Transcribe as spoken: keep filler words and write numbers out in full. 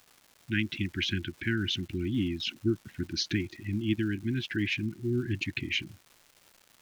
nineteen percent of Paris employees work for the state in either administration or education.